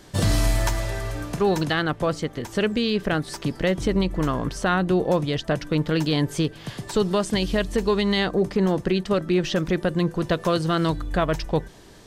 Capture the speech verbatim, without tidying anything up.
Drugog dana posjete Srbiji, francuski predsjednik u Novom Sadu o vještačkoj inteligenciji. Sud Bosne i Hercegovine ukinuo pritvor bivšem pripadniku takozvanog Kavačkog